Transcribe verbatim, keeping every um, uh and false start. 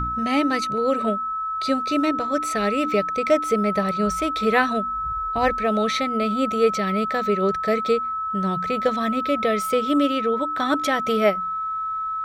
मैं मजबूर हूँ क्योंकि मैं बहुत सारी व्यक्तिगत जिम्मेदारियों से घिरा हूँ और प्रमोशन नहीं दिए जाने का विरोध करके नौकरी गंवाने के डर से ही मेरी रूह कांप जाती है।